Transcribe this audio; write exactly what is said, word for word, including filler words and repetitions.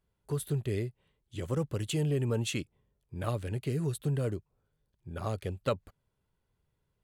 కొస్తుంటే ఎవరో పరిచయం లేని మనిషి నా వెనకే వస్తుండాడు. నాకెంత భ